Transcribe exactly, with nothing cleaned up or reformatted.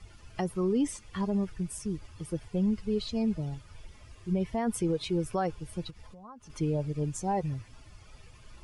as the least atom of conceit is a thing to be ashamed of. You may fancy what she was like with such a quantity of it inside her.